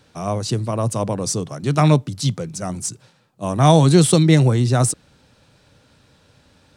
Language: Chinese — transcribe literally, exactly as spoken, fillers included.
然后先发到早报的社团，就当做笔记本这样子哦。然后我就顺便回一下。